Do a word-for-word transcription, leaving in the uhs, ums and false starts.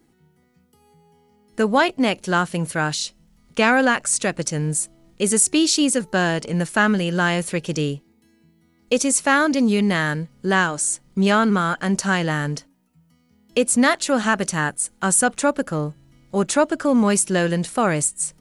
The white-necked laughing thrush, Garrulax strepitans, is a species of bird in the family Leiothricidae. It is found in Yunnan, Laos, Myanmar and Thailand. Its natural habitats are subtropical or tropical moist lowland forests,